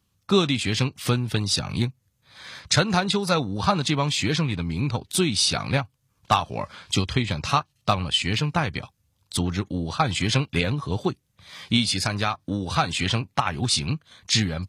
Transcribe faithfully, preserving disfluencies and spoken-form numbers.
各地学生纷纷响应。陈潭秋在武汉的这帮学生里的名头最响亮，大伙儿就推选他当了学生代表，组织武汉学生联合会，一起参加武汉学生大游行，支援